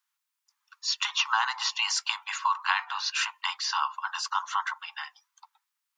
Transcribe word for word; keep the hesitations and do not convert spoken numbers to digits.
Stitch manages to escape before Kanto's ship takes off and is confronted by Nani.